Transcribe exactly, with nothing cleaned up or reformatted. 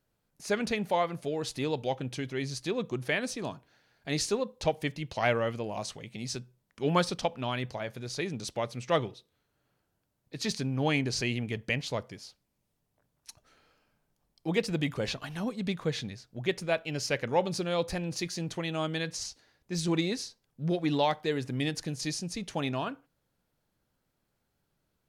seventeen, five, and four, a steal, a block, and two threes is still a good fantasy line. And he's still a top fifty player over the last week. And he's a, almost a top ninety player for the season, despite some struggles. It's just annoying to see him get benched like this. We'll get to the big question. I know what your big question is. We'll get to that in a second. Robinson Earl, ten and six in twenty-nine minutes. This is what he is. What we like there is the minutes consistency, twenty-nine.